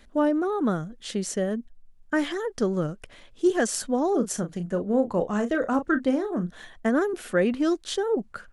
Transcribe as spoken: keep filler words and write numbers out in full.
"Why, Mamma," she said, "I had to look. He has swallowed something that won't go either up or down, and I'm afraid he'll choke."